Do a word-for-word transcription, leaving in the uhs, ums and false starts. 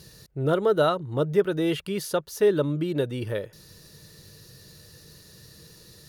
नर्मदा मध्य प्रदेश की सबसे लंबी नदी है।